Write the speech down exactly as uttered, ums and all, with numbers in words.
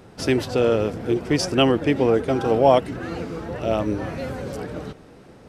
Seems to increase the number of people that come to the walk. Um,